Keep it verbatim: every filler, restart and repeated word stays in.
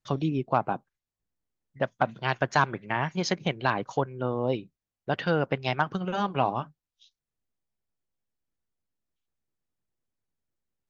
เขาดีกว่าแบบแบบแบบงานประจำอีกนะเนี่ยฉันเห็นหลายคนเลยแล้วเธอเป็นไงบ้างเพิ่งเริ่มเหรอ